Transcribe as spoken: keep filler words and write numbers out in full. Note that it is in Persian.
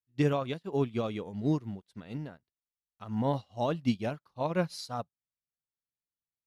درایت اولیای امور مطمئنند، اما حال دیگر کار است. صبر